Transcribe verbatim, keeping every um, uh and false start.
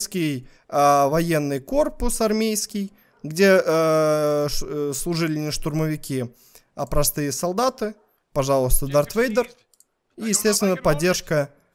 э, военный корпус армейский, где э, ш, служили не штурмовики, а простые солдаты. Пожалуйста, Дарт Вейдер. И, естественно, поддержка